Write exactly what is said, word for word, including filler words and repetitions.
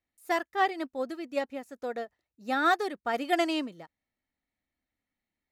സർക്കാരിന് പൊതുവിദ്യാഭ്യാസത്തോട് യാതൊരു പരിഗണനയുമില്ല.